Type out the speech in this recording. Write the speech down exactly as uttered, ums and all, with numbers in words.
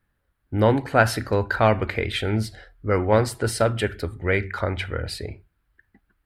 Non-classical carbocations were once the subject of great controversy.